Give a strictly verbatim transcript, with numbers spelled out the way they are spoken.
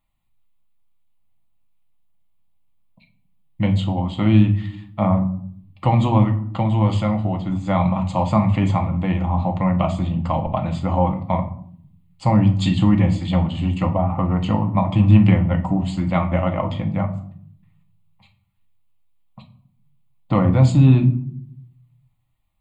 没错，所以呃，工作工作的生活就是这样嘛，早上非常的累，然后好不容易把事情搞完的时候，呃，终于挤出一点时间，我就去酒吧喝个酒，然后听听别人的故事，这样聊一聊天，这样子。对，但是